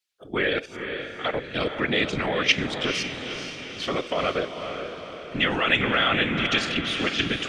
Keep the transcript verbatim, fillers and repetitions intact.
with, I don't know, grenades and horseshoes just for the fun of it. And you're running around and you just keep switching between